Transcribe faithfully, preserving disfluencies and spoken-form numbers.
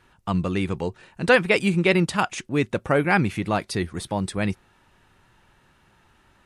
unbelievable. And don't forget, you can get in touch with the programme if you'd like to respond to anything.